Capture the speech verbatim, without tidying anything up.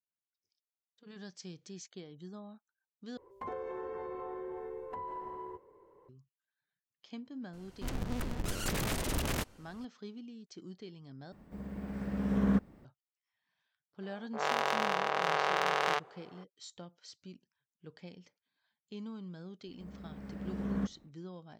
Du lytter til Det sker i Hvidovre. Hvidovre. Kæmpe maduddeling. Mangler frivillige til uddeling af mad. På lørdag den syvende arrangerer det lokale Stop Spild lokalt endnu en maduddeling fra Det Blå Hus, Hvidovrevej